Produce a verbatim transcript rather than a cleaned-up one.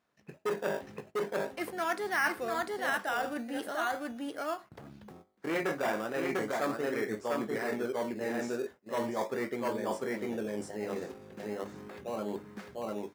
If not a rapper, if not a rapper, star would be a star would be a creative guy, man. Creative guy, something creative, probably behind the probably behind the probably operating the operating the lens. Anything else? Anything else? Know what I mean? Know what I mean?